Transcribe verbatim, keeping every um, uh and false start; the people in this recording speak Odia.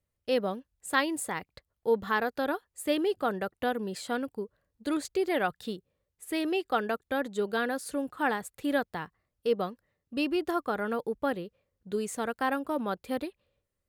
ଏବଂ ସାଇନ୍ସ ଆକ୍ଟ ଓ ଭାରତର ସେମିକଣ୍ଡକ୍ଟର ମିଶନକୁ ଦୃଷ୍ଟିରେ ରଖି ସେମିକଣ୍ଡକ୍ଟର ଯୋଗାଣ ଶୃଙ୍ଖଳା ସ୍ଥିରତା ଏବଂ ବିବିଧକରଣ ଉପରେ ଦୁଇ ସରକାରଙ୍କ ମଧ୍ୟରେ